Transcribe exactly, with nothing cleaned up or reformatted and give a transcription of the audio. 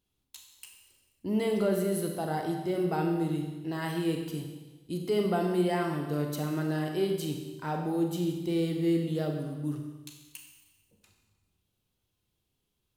Nne Ngozi zụtara ite mgba mmiri n'ahịa Eke. Ite mgba mmiri ahụ dị ọcha mana e ji agba ojii tee ebe elu ya gburugburu.